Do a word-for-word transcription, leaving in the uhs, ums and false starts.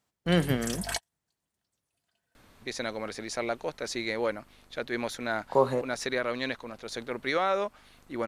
Uh-huh. Empiezan a comercializar la costa, así que bueno, ya tuvimos una, una serie de reuniones con nuestro sector privado y bueno,